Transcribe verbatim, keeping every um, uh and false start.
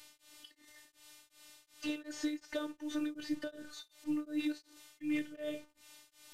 Tiene seis campus universitarios, uno de ellos en Israel.